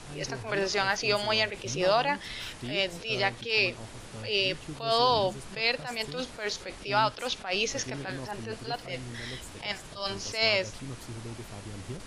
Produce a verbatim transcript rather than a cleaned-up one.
y esta conversación ha sido muy enriquecedora, eh, ya que eh, puedo ver también tu perspectiva a otros países que tal vez antes la ten. Entonces,